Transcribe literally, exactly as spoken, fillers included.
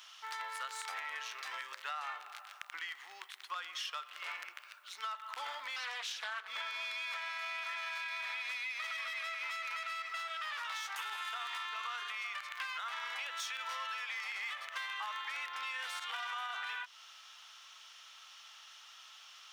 Заснеженную даль плывут твои шаги, знакомые шаги. Да что там говорит, нам нечего делить, обиднее слова.